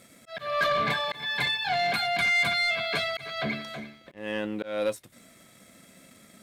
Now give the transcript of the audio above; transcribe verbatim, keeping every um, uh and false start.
And uh, that's the